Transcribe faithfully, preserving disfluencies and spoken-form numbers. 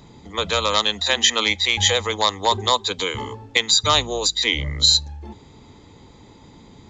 Medela unintentionally teach everyone what not to do in Skywars teams.